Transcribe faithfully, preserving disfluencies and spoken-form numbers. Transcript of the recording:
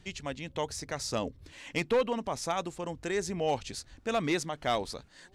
vítima de intoxicação. Em todo o ano passado foram treze mortes, pela mesma causa.